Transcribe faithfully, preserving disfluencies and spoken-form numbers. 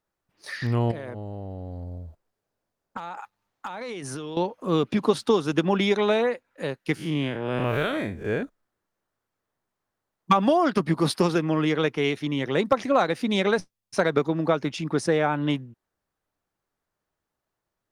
Eh No. ha ha reso, uhm, più costoso demolirle, ehm, che finirle. Ma veramente? Ma molto più costoso demolirle che finirle. In particolare finirle s sarebbe comunque altri cinque sei anni